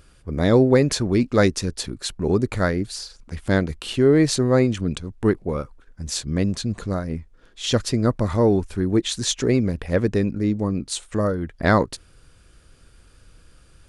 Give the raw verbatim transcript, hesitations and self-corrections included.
When they all went a week later to explore the caves, they found a curious arrangement of brickwork and cement and clay, shutting up a hole through which the stream had evidently once flowed out.